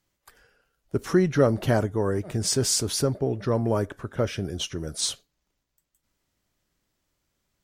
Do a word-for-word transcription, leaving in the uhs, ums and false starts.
The pre-drum category consists of simple drum-like percussion instruments.